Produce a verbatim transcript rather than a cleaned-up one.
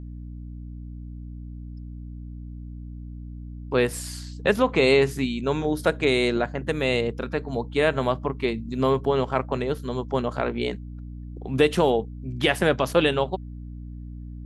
Pues es lo que es y no me gusta que la gente me trate como quiera, nomás porque no me puedo enojar con ellos, no me puedo enojar bien. De hecho, ya se me pasó el enojo.